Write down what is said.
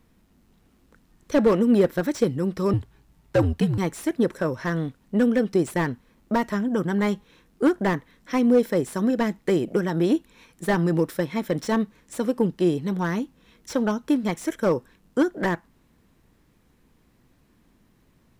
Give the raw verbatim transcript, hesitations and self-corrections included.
Theo Bộ Nông nghiệp và Phát triển Nông thôn, tổng kim ngạch xuất nhập khẩu hàng nông lâm thủy sản ba tháng đầu năm nay ước đạt hai mươi phẩy sáu mươi ba tỷ đô la Mỹ, giảm mười một phẩy hai phần trăm so với cùng kỳ năm ngoái. Trong đó kim ngạch xuất khẩu ước đạt